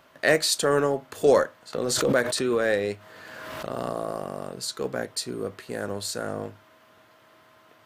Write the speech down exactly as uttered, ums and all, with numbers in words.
external port. So let's go back to a uh, let's go back to a piano sound.